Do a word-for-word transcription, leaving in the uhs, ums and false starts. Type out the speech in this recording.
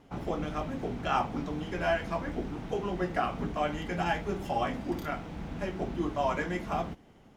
คนนะครับให้ผมกราบคุณตรงนี้ก็ได้นะครับให้ผมก้มลงไปกราบคุณตอนนี้ก็ได้เพื่อขอให้คุณนะให้ผมอยู่ต่อได้ไหมครับ